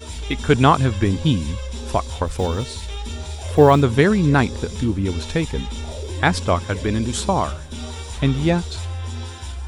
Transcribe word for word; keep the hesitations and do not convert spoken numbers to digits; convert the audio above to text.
It could not have been he, thought Carthoris, for on the very night that Thuvia was taken, Astok had been in Dusar, and yet...